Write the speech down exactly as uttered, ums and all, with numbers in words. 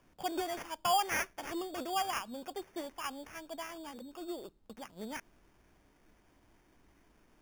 คนเดียวในชาโต้นะแต่ถ้ามึงไปด้วยอ่ะมึงก็ไปซื้อฟาร์มข้างก็ได้ไงแล้วมึงก็อยู่อีกหลังนึงอ่ะ